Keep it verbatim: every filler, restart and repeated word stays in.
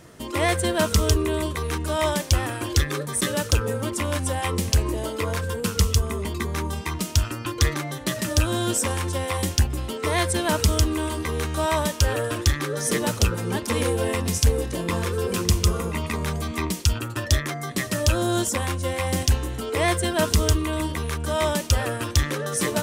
Sanje,